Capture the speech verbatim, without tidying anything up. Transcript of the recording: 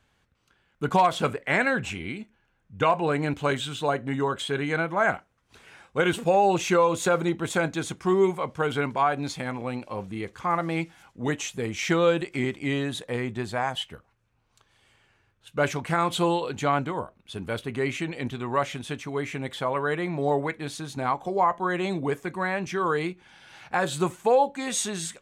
The cost of energy doubling in places like New York City and Atlanta. Latest polls show seventy percent disapprove of President Biden's handling of the economy, which they should. It is a disaster. Special counsel John Durham's investigation into the Russian situation accelerating, more witnesses now cooperating with the grand jury as the focus is